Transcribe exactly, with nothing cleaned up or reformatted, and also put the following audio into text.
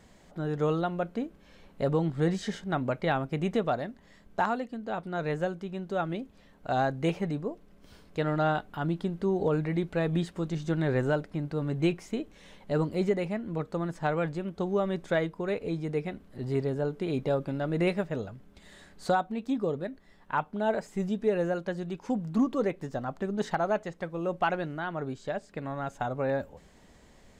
আপনাদের রোল নাম্বারটি এবং রেজিস্ট্রেশন নাম্বারটি আমাকে দিতে পারেন, তাহলে কিন্তু আপনার রেজাল্টটি কিন্তু আমি দেখে দিব। কেননা আমি কিন্তু অলরেডি প্রায় বিশ পঁচিশ জনের রেজাল্ট কিন্তু আমি দেখছি, এবং এই যে দেখেন বর্তমানে সার্ভার জ্যাম, তবু আমি ট্রাই করে এই যে দেখেন যে রেজাল্টটি এইটাও কিন্তু আমি দেখে ফেললাম। সো আপনি কি করবেন, আপনার সিজিপিএ রেজাল্টটা যদি খুব দ্রুত দেখতে চান, আপনি কিন্তু সারা রাত চেষ্টা করলেও পারবেন না আমার বিশ্বাস, কেননা সার্ভারে